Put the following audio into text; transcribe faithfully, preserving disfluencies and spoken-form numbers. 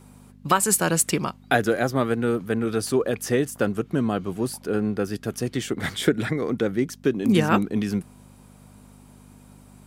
Was ist da das Thema? Also erstmal, wenn du, wenn du das so erzählst, dann wird mir mal bewusst, dass ich tatsächlich schon ganz schön lange unterwegs bin in ja. diesem, in diesem